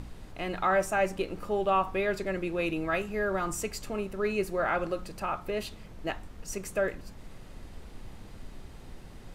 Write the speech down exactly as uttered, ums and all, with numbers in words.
and R S I is getting cooled off. Bears are going to be waiting right here around six twenty-three is where I would look to top fish. That six thirty.